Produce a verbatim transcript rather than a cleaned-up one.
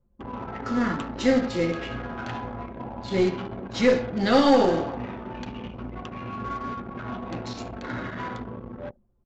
Come on, jump, Jake. Jake, jump. No!